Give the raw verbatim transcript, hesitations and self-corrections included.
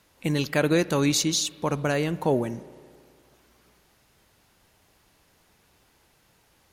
En el cargo de Taoiseach por Brian Cowen.